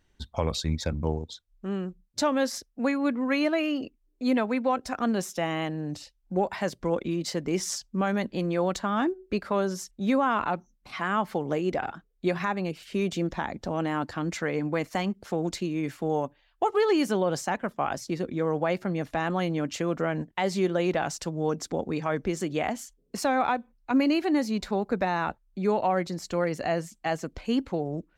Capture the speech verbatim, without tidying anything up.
policies and laws. Mm. Thomas, we would really, you know, we want to understand what has brought you to this moment in your time, because you are a powerful leader. You're having a huge impact on our country, and we're thankful to you for what really is a lot of sacrifice. You're away from your family and your children as you lead us towards what we hope is a yes. So, I, I mean, even as you talk about your origin stories as as a people,